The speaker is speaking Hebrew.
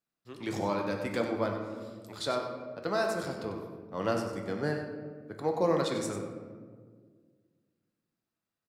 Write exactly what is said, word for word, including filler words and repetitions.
לכאורה לדעתי כמובן. עכשיו, אתה אומר לעצמך טוב, העונה הזאת תיגמר, וכמו כל עונה של ישראל.